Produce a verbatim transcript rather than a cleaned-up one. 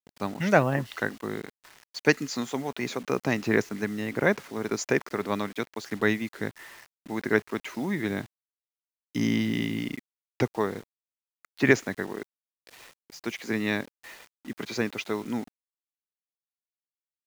Потому Ну, что давай. тут как бы с пятницы на субботу есть вот одна интересная для меня игра. Это Флорида Стейт, который два ноль идет после боевика. Будет играть против Луивилля. И такое интересное, как бы, с точки зрения и противостояние, то, что, ну,